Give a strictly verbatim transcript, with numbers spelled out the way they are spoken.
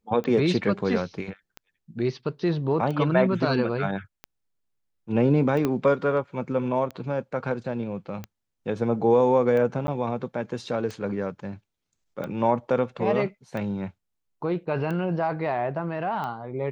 बहुत ही बीस अच्छी ट्रिप हो पच्चीस जाती है। बीस पच्चीस हाँ, बहुत ये कम नहीं बता मैक्सिमम रहे भाई? बताया। नहीं नहीं भाई, ऊपर तरफ मतलब नॉर्थ में इतना खर्चा नहीं होता। जैसे मैं गोवा हुआ गया था ना, वहाँ तो पैंतीस चालीस लग जाते हैं। पर नॉर्थ तरफ यार थोड़ा एक सही है। कोई कजन जाके आया था मेरा,